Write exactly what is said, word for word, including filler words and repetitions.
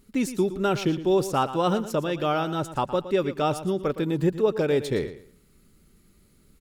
સ્તૂપના શિલ્પો સાતવાહન સમયગાળાના સ્થાપત્ય વિકાસનું પ્રતિનિધિત્વ કરે છે.